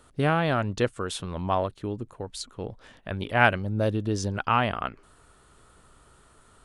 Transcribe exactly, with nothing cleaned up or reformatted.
The ion differs from the molecule, the corpuscle, and the atom in that it is an ion.